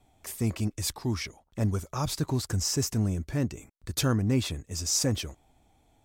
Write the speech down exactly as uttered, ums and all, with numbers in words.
Thinking is crucial, and with obstacles consistently impending, determination is essential.